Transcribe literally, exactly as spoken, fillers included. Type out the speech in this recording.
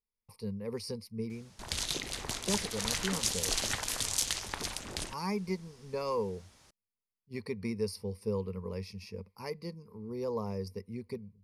often ever since meeting Jessica, my fiance. I didn't know you could be this fulfilled in a relationship. I didn't realize that you could